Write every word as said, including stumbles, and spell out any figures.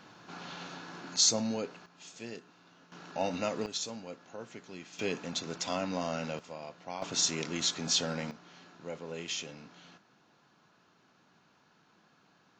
somewhat fit, um, not really somewhat, perfectly fit into the timeline of uh, prophecy, at least concerning Revelation.